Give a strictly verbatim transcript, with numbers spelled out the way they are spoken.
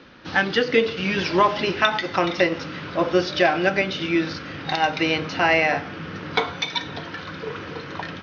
I'm just going to use roughly half the content of this jar. I'm not going to use uh, the entire